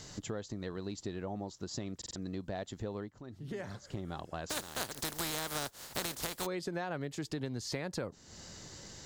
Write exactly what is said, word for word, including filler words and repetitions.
Interesting, they released it at almost the same time the new batch of Hillary Clinton yeah. emails came out last night. Did we have uh, any takeaways in that? I'm interested in the Santa